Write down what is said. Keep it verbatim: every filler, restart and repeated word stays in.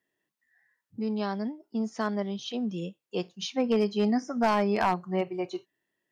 Dünyanın, insanların şimdi, geçmişi ve geleceği nasıl daha iyi algılayabilecek